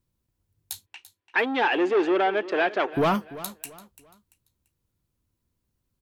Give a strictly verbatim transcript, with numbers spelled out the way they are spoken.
Anya Ali zai zo ranar Talata kuwa?